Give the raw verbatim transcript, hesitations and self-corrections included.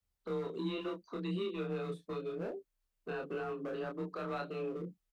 तो ये लोग खुद ही जो है उसको जो है अपना बढ़िया बुक करवा देंगे।